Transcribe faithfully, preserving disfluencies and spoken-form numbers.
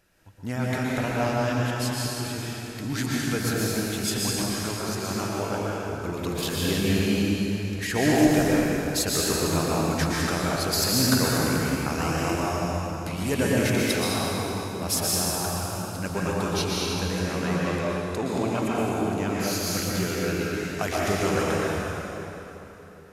Nějakým pradávném času, ty už vůbec neví, že si močovka vozila na pole, bylo to dřevěný. Šoupem se do toho dala močovka ze senkrovny a lejala. Běda, když to celá na sedák, nebo na to číši, který nalejala, tou voňavkou nějak smrděl, až do daleka.